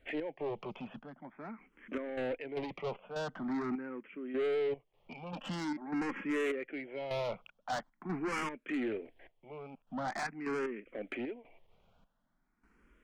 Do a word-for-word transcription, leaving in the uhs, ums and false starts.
Créant pour participer à ça. Dans Emily Prophète, Lionel Trouillot, mon qui romancier écrivain à pouvoir en pile. Mon m'a admiré en pile.